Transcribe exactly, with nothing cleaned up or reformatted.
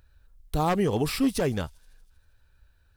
তা আমি অবশ্যই চাই না।